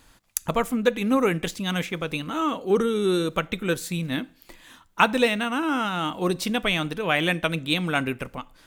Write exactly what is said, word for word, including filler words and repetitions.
Apart from that இன்னொரு இன்ட்ரெஸ்டிங்கான விஷயம் பார்த்திங்கன்னா, ஒரு பர்டிகுலர் சீனு அதில் என்னென்னா ஒரு சின்ன பையன் வந்துட்டு வயலண்ட்டான கேம் விளாண்டுட்டு இருப்பான்.